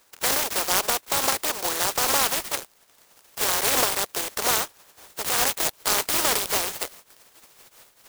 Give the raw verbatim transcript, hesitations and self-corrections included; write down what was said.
તેને જવાબ આપવા માટે બોલાવવામાં આવે છે ત્યારે મારા પેટમાં જાણે કે આંટી વળી જાય છે.